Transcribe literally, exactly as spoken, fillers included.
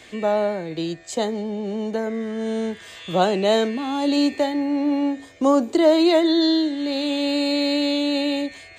ബാടിച്ചന്തം വനമാലിതൻ മുദ്രയല്ലേ